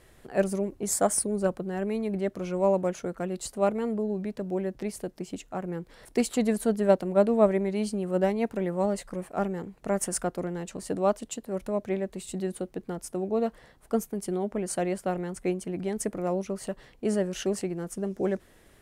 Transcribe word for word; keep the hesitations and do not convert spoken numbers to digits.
Эрзрум и Сассун, Западная Армения, где проживало большое количество армян, было убито более трёхсот тысяч армян. В тысяча девятьсот девятом году во время резни в Адане проливалась кровь армян. Процесс, который начался двадцать четвёртого апреля тысяча девятьсот пятнадцатого года в Константинополе с ареста армянской интеллигенции, продолжился и завершился геноцидом поля.